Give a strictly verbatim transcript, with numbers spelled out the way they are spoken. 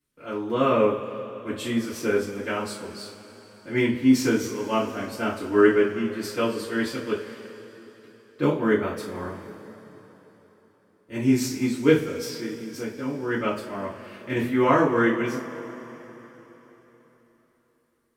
I love what Jesus says in the Gospels. I mean, he says a lot of times not to worry, but he just tells us very simply, don't worry about tomorrow. And he's he's with us. He's like, don't worry about tomorrow. And if you are worried, what is it?